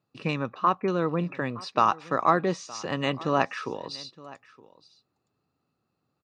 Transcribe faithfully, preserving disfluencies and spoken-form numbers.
It became a popular wintering spot for artists and intellectuals.